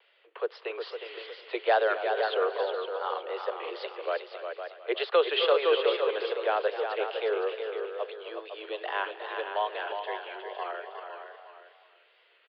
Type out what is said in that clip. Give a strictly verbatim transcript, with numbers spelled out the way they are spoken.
puts things together in a circle um, is amazing. But it just goes to show you the faithfulness of God that He'll take care of, of you even, after, even long after you are